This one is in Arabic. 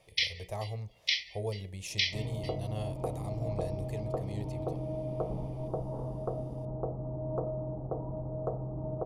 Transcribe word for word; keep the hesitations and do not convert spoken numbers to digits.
بتاعهم هو اللي بيشدني ان انا ادعمهم، لانه كلمة كوميونتي